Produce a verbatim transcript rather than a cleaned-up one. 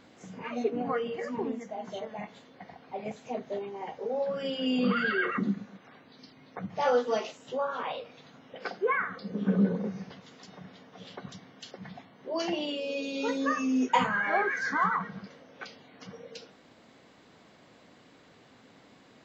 I should be more careful in the future. I just kept doing that. Ooh. That was like slide. Yeah. Wee! Ah.